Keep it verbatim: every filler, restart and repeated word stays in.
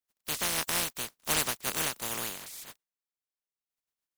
Isä ja äiti olivat jo yläkouluiässä.